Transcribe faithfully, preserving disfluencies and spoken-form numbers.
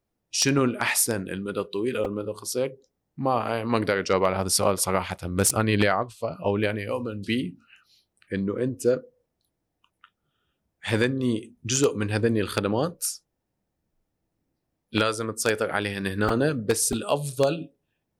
شنو الأحسن المدى الطويل أو المدى القصير؟ ما ما أقدر أجاوب على هذا السؤال صراحة، بس أنا اللي أعرفه أو اللي أنا أؤمن به إنه أنت هذني جزء من هذني الخدمات لازم تسيطر عليها هنا، بس الأفضل